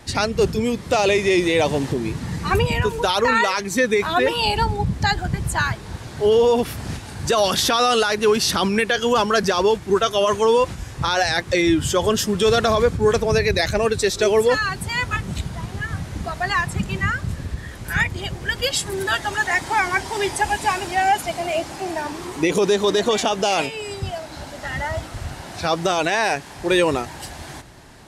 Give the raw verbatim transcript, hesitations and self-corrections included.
শান্ত, তুমি উত্তাল, এই যে এরকম তুমি, আমি এরকম দারুণ লাগছে দেখতে, আমি এরকম উত্তাল হতে চাই। ও যা অসাধারণ লাগছে, ওই সামনেটাকেও আমরা যাব, পুরোটা কভার করব, আর এই যখন সূর্যোদয়টা হবে পুরোটা তোমাদেরকে দেখানোর চেষ্টা করব। আছে বাট না কপালে আছে কিনা, আর ঢেউগুলো কি সুন্দর তোমরা দেখো, আমার খুব ইচ্ছা করছে আমি জাস্ট এখানে একটু নাম। দেখো দেখো দেখো, সাবধান সাবধান, হ্যাঁ পড়ে যাও না।